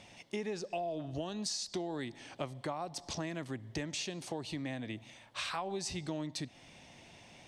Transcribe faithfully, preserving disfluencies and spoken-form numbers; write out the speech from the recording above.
It is all one story of God's plan of redemption for humanity. How is he going to